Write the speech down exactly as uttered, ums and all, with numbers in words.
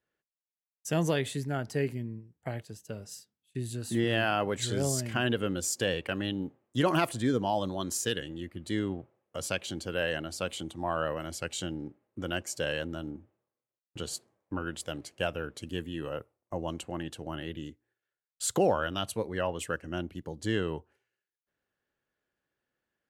Sounds like she's not taking practice tests. She's just yeah, which drilling. Is kind of a mistake. I mean, you don't have to do them all in one sitting. You could do a section today and a section tomorrow and a section the next day, and then just merge them together to give you a, a one twenty to one eighty score. And that's what we always recommend people do.